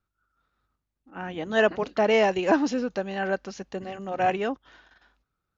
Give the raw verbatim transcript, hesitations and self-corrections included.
Ah, ya no era por tarea, digamos, eso también al rato se tener un horario.